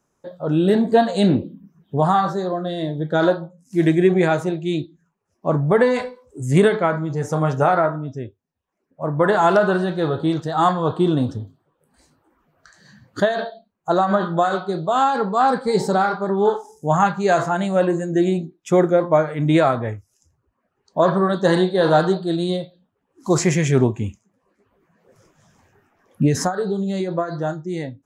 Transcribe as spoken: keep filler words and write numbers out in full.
और लिंकन इन, वहाँ से उन्होंने वकालत की डिग्री भी हासिल की और बड़े ज़ीरक आदमी थे, समझदार आदमी थे और बड़े आला दर्जे के वकील थे, आम वकील नहीं थे। खैर, अल्लामा इकबाल के बार बार के इसरार पर वो वहाँ की आसानी वाली ज़िंदगी छोड़कर इंडिया आ गए और फिर उन्हें तहरीक आज़ादी के लिए कोशिशें शुरू की। ये सारी दुनिया ये बात जानती है